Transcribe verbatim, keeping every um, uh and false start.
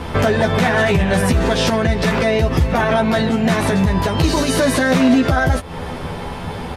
Kalagayan ng sitwasyon, nandyan kayo para malunasan. Handang ibuwis ang sarili para